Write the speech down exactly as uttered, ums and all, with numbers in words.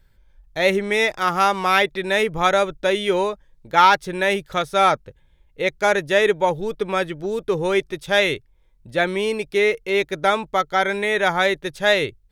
एहिमे अहाँ माटि नहि भरब तैओ गाछ नहि खसत, एकर जड़ि बहुत मजबूत होइत छै, जमीनके एकदम पकड़ने रहैत छै।